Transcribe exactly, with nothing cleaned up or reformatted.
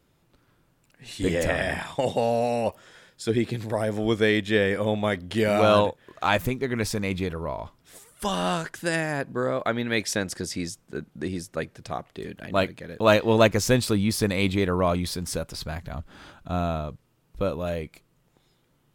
Big yeah. Time. Oh, so he can rival with A J. Oh, my God. Well, I think they're going to send A J to Raw. Fuck that, bro. I mean, it makes sense because he's the, the he's like the top dude. I like, get it. Like, well, like essentially, you send A J to Raw, you send Seth to SmackDown. Uh, but like,